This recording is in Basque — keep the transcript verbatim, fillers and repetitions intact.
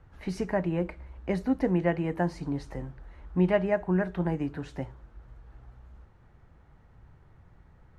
Fisikariek ez dute mirarietan sinesten, mirariak ulertu nahi dituzte.